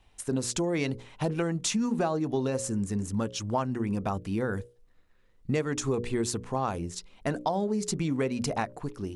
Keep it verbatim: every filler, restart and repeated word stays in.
The Nestorian had learned two valuable lessons in his much wandering about the earth: never to appear surprised, and always to be ready to act quickly.